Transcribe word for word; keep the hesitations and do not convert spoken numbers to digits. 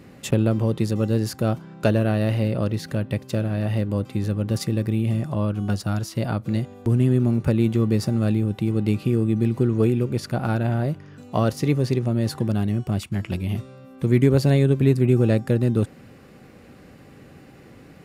माशाल्लाह बहुत ही ज़बरदस्त इसका कलर आया है और इसका टेक्सचर आया है, बहुत ही ज़बरदस्त सी लग रही है। और बाज़ार से आपने भुनी हुई मूंगफली जो बेसन वाली होती है वो देखी होगी, बिल्कुल वही लुक इसका आ रहा है और सिर्फ और सिर्फ हमें इसको बनाने में पाँच मिनट लगे हैं। तो वीडियो पसंद आई हो तो प्लीज़ वीडियो को लाइक कर दें दोस्तों।